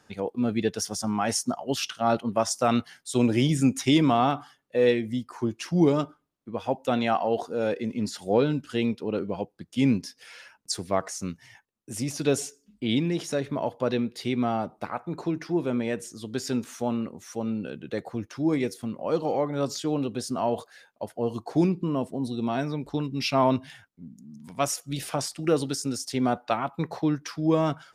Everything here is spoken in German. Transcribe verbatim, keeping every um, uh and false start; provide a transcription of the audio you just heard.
auch immer wieder das, was am meisten ausstrahlt und was dann so ein Riesenthema äh, wie Kultur überhaupt dann ja auch äh, in, ins Rollen bringt oder überhaupt beginnt zu wachsen. Siehst du das ähnlich, sag ich mal, auch bei dem Thema Datenkultur, wenn wir jetzt so ein bisschen von, von der Kultur, jetzt von eurer Organisation, so ein bisschen auch auf eure Kunden, auf unsere gemeinsamen Kunden schauen? Was, wie fasst du da so ein bisschen das Thema Datenkultur